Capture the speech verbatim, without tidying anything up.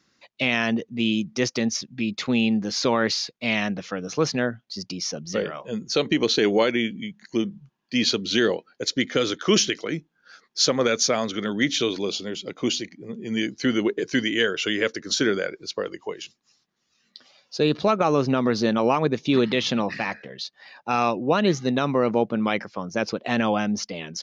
and the distance between the source and the furthest listener, which is d sub zero. Right. And some people say, why do you include d sub zero? It's because acoustically, some of that sound is going to reach those listeners acoustic in the through the through the air. So you have to consider that as part of the equation. So you plug all those numbers in along with a few additional factors. Uh, one is the number of open microphones. That's what N O M stands